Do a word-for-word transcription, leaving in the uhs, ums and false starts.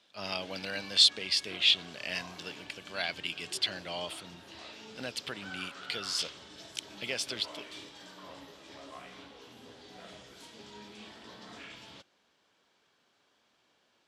uh, when they're in this space station and the, the gravity gets turned off, and and that's pretty neat because I guess there's the,